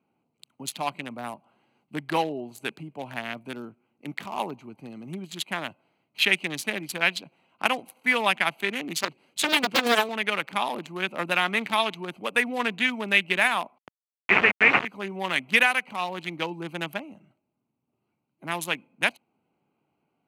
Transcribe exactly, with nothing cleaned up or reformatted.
was talking about the goals that people have that are in college with him. And he was just kind of shaking his head. He said, I, just, I don't feel like I fit in. He said, some of the people that I want to go to college with, or that I'm in college with, what they want to do when they get out is they basically want to get out of college and go live in a van. And I was like, that's